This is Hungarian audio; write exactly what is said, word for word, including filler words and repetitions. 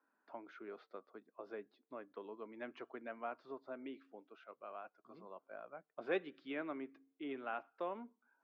hangsúlyoztad, hogy az egy nagy dolog, ami nem csak, hogy nem változott, hanem még fontosabbá váltak az mm. alapelvek. Az egyik ilyen, amit én láttam,